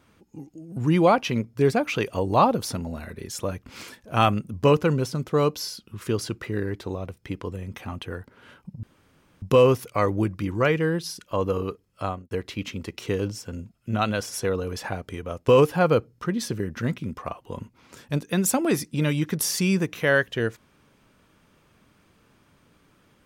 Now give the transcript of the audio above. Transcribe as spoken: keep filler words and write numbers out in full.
rewatching, there's actually a lot of similarities. Like um, both are misanthropes who feel superior to a lot of people they encounter. Both are would-be writers, although um, they're teaching to kids and not necessarily always happy about. Both have a pretty severe drinking problem. And in some ways, you know, you could see the character